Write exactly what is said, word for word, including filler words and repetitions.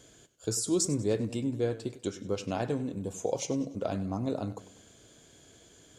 Ressourcen werden gegenwärtig durch Überschneidungen in der Forschung und einen Mangel an